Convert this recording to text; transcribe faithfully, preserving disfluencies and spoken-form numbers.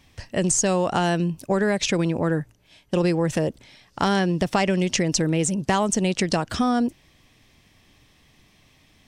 And so um, order extra when you order. It'll be worth it. Um, the phytonutrients are amazing. balance of nature dot com.